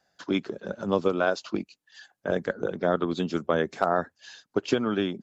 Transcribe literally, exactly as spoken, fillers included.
week, another last week. Uh, Garda was injured by a car. But generally,